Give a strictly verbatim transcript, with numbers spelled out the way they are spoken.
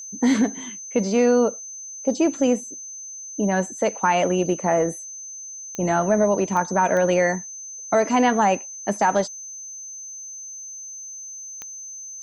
could you, could you please, you know, sit quietly because, you know, remember what we talked about earlier, or kind of like establish